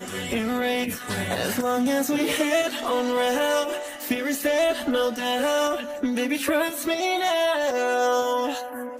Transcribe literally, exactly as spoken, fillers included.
It rains as long as we hit on round. Fear is dead, no doubt. Baby, trust me now.